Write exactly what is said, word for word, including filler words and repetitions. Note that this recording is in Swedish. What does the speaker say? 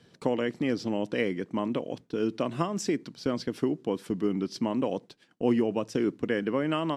Karl-Erik Nilsson har ett eget mandat. Utan han sitter på Svenska fotbollsförbundets mandat och jobbat sig upp på det. Det var ju en annan